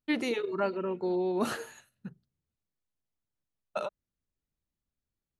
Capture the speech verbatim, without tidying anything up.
일 뒤에 오라 그러고.